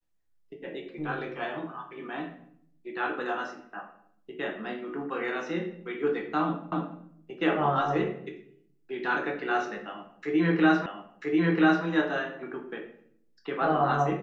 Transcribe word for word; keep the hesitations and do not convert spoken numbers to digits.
ठीक है, एक गिटार हम्म। लेके आया हूँ, अभी मैं गिटार बजाना सीखता हूँ। ठीक है, मैं यूट्यूब वगैरह से वीडियो देखता हूँ। ठीक है, हाँ वहां से हाँ। गिटार का क्लास लेता हूँ, फ्री में क्लास फ्री में क्लास मिल जाता है यूट्यूब पे। उसके बाद हाँ वहां से हाँ।